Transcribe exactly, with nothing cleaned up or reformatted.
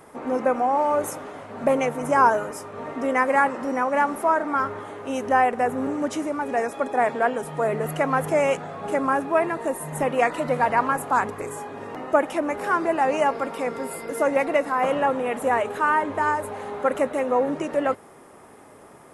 Nos vemos beneficiados de una gran, de una gran forma y la verdad es muchísimas gracias por traerlo a los pueblos, que más, que, que más bueno que sería que llegara a más partes. ¿Por qué me cambia la vida? Porque pues, soy egresada de la Universidad de Caldas, porque tengo un título